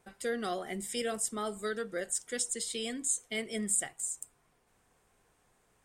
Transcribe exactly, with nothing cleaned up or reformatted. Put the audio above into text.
Nocturnal and feed on small vertebrates, crustaceans, and insects.